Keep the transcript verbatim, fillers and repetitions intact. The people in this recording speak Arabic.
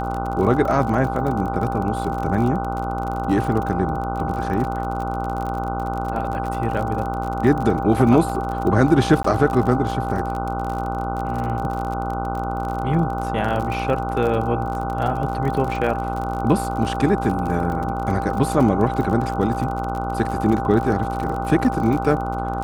والراجل قعد معايا فعلا من تلاتة ونص لتمانية يقفل واكلمه. انت متخيل؟ لا ده كتير قوي ده جدا. وفي النص وبهندل الشيفت على فكره، بهندل الشيفت عادي. ميوت يعني مش شرط هولد، هحط ميوت هو مش هيعرف. بص مشكله ال انا ك... بص لما رحت كمان الكواليتي سكت تيم الكواليتي عرفت كده فكره ان انت